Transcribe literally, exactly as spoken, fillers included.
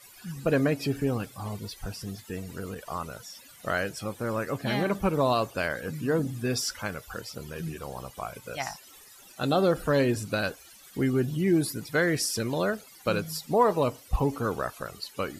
but it makes you feel like, oh, this person's being really honest, right? So if they're like, okay, yeah. I'm going to put it all out there. If you're this kind of person, maybe you don't want to buy this. Yeah. Another phrase that we would use that's very similar, but it's more of a poker reference, but